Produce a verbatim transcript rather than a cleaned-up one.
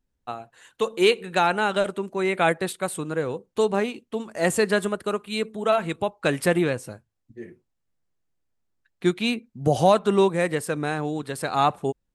हाँ, तो एक गाना अगर तुम कोई एक आर्टिस्ट का सुन रहे हो तो भाई तुम ऐसे जज मत करो कि ये पूरा हिप हॉप कल्चर ही वैसा है। जी। क्योंकि बहुत लोग हैं, जैसे मैं हूँ, जैसे आप हो,